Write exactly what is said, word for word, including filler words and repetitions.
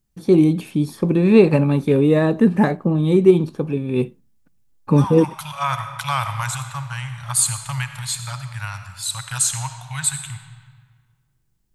Seria difícil sobreviver, cara, mas eu ia tentar com unha e dente sobreviver. Com Não, não, certeza. claro, claro, mas eu também, assim, eu também tô em cidade grande. Só que assim, uma coisa que